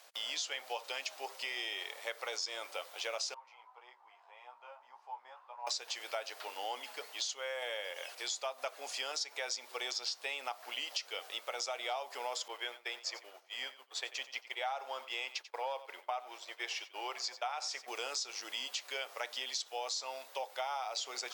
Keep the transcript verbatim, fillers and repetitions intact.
E isso é importante porque representa a geração de emprego e renda e o fomento da nossa atividade econômica. Isso é resultado da confiança que as empresas têm na política empresarial que o nosso governo tem desenvolvido, no sentido de criar um ambiente próprio para os investidores e dar segurança jurídica para que eles possam tocar as suas atividades.